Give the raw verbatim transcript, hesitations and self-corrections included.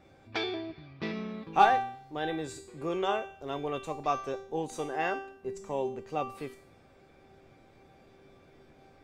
Hi, my name is Gunnar and I'm going to talk about the Olsson amp. It's called the Club fifty.